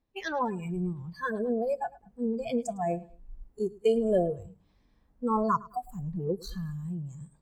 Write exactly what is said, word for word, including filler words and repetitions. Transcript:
ไม่อร่อยไงพี่หมอทานแล้วมันไม่ได้แบบมันไม่ได้ enjoy eating เลยนอนหลับก็ฝันถึงลูกค้าอย่างเงี้ย